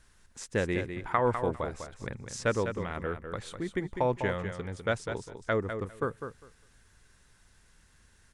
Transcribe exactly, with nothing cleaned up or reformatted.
Steady and powerful west wind settled the matter by sweeping Paul Jones and his vessels out of the firth.